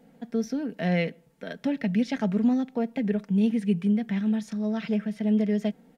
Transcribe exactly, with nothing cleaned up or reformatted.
Атуусу только бир жака бурмалап коет да, бирок негизги динде пайгамбар саллаллаху алейхи вассалам деле өзү